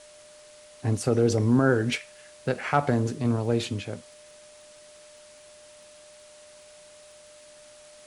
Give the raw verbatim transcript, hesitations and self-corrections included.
And so there's a merge that happens in relationship.